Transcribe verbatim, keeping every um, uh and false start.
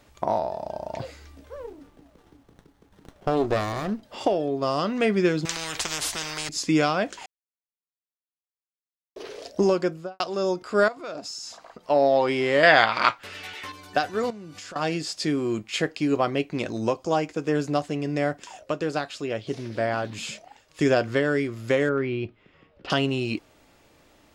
Aww. Hold on. Hold on. Maybe there's more to this than meets the eye. Look at that little crevice. Oh yeah. That room tries to trick you by making it look like that there's nothing in there, but there's actually a hidden badge through that very, very tiny